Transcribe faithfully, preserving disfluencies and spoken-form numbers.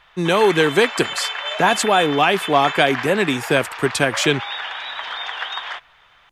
know their victims. That's why LifeLock Identity Theft Protection